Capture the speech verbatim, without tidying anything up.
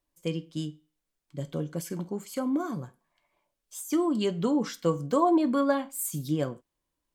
старики. Да только сынку все мало. Всю еду, что в доме была, съел.